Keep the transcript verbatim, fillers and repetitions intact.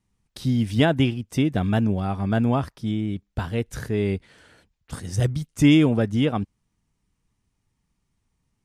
qui vient d'hériter d'un manoir, un manoir qui paraît très, très habité, on va dire.